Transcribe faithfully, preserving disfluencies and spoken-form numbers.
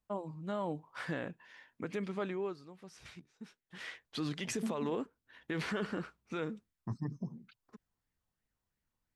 Não, não. É, meu tempo é valioso, não faça isso. Pessoas, o que que você falou? Eu-